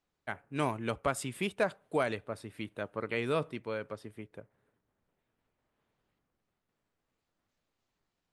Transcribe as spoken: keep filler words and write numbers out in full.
Ah, no, los pacifistas, ¿cuáles pacifistas? Porque hay dos tipos de pacifistas.